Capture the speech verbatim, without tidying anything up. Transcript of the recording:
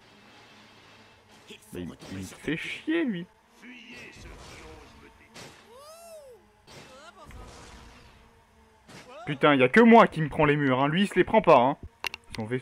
Mais il, il me fait chier, lui. Putain, y a que moi qui me prend les murs, hein. Lui, il se les prend pas, hein. Son vaisseau